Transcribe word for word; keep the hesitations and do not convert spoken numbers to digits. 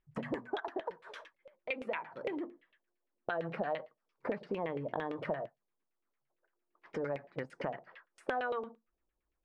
Exactly. Uncut. Christianity, uncut. Director's cut. So,